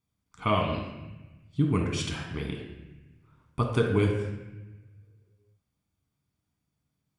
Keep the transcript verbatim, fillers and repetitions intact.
Come, you understand me, but that with